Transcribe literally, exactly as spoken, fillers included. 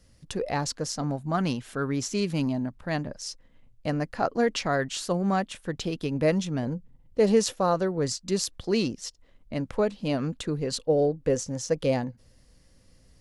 to ask a sum of money for receiving an apprentice, and the cutler charged so much for taking Benjamin that his father was displeased and put him to his old business again.